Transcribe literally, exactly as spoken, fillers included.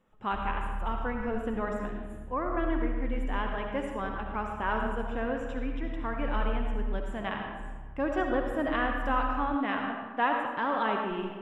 podcasts offering host endorsements, or run a reproduced ad like this one across thousands of shows to reach your target audience with Libsyn Ads. Go to libsyn ads dot com now. That's L I B